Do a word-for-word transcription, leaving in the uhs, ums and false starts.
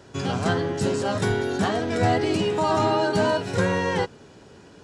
The hunt is up and ready for the fray.